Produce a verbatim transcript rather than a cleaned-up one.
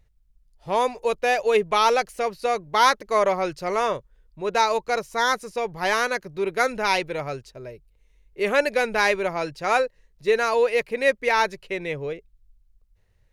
हम ओतय ओहि बालकसभसँ बात कऽ रहल छलहुँ मुदा ओकर साँससँ भयानक दुर्गन्ध आबि रहल छलैक। एहन गन्ध आबि रहल छल जेना ओ एखने प्याज खेने होय।